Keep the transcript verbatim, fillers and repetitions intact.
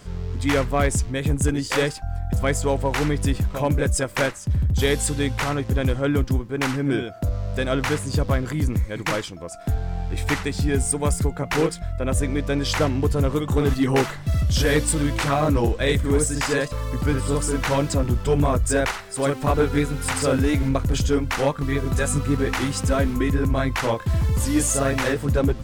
Und jeder weiß, Märchen sind nicht echt. Jetzt weißt du auch, warum ich dich komplett zerfetzt. Jade zu den Kano, ich bin deine Hölle und du bin im Himmel. Denn alle wissen, ich hab einen Riesen. Ja, du weißt schon was. Ich fick dich hier sowas so kaputt. Danach singt mir deine Stammmutter in der Rückrunde die Hook. Jade zu Lucano, ey, du bist nicht echt. Du willst doch den kontern, du dummer Depp. So ein Fabelwesen zu zerlegen macht bestimmt Bock. Währenddessen gebe ich dein Mädel mein Cock. Sie ist ein Elf und damit